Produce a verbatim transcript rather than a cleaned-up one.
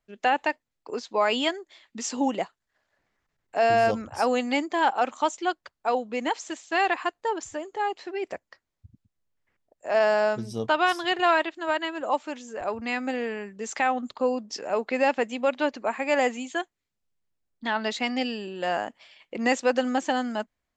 بتاعتك اسبوعيا بسهولة. أم، بالظبط. او ان انت ارخص لك او بنفس السعر حتى بس انت قاعد في بيتك. أم، طبعا بالظبط. غير لو عرفنا بقى نعمل اوفرز او نعمل ديسكاونت كود او كده، فدي برضو هتبقى حاجة لذيذة علشان ال... الناس بدل مثلا ما